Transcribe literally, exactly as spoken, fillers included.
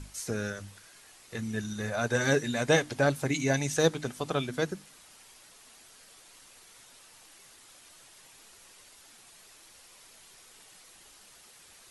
ان الاداء الاداء بتاع الفريق يعني ثابت الفتره اللي فاتت.